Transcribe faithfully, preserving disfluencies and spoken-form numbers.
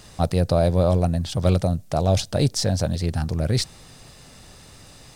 tietoa ei voi olla, niin sovelletaan tätä lausetta itseensä, niin siitähän tulee rist.